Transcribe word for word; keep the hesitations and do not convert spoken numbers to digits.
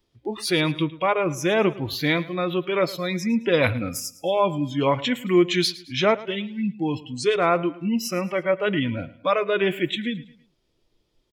por cento para zero por cento nas operações internas. Ovos e hortifrutis já têm o imposto zerado em Santa Catarina. Para dar efetividade